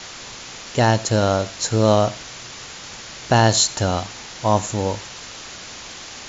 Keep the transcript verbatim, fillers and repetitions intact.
get the best of